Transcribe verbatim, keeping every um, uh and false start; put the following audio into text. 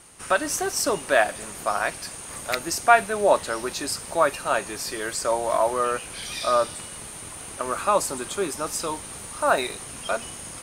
But it's not so bad, in fact, uh, despite the water, which is quite high this year. So our uh, our house on the tree is not so high, but